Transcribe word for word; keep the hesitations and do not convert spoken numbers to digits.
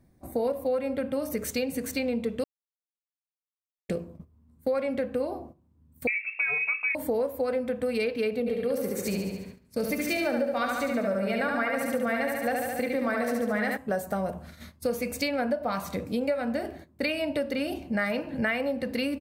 four, four into two, sixteen, sixteen into two, two. four into two, four, four into two, eight, eight into two, sixteen. So sixteen வந்து positive ல வரும். ஏனா minus into minus plus திருப்பி minus into minus plus தான் வரும். So sixteen வந்து positive. இங்க வந்து three into three, nine, nine into three,